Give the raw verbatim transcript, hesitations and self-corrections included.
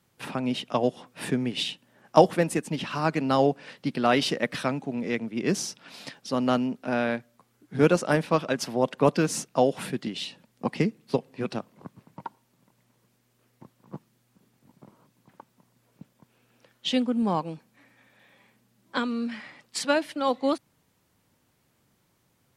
fange ich auch für mich. Auch wenn es jetzt nicht haargenau die gleiche Erkrankung irgendwie ist, sondern äh, hör das einfach als Wort Gottes auch für dich. Okay? So, Jutta. Schönen guten Morgen. Am zwölften August